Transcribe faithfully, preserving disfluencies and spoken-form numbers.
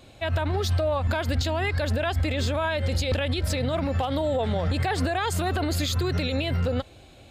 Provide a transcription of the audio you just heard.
Тому, что каждый человек каждый раз переживает эти традиции и нормы по-новому. И каждый раз в этом и существует элемент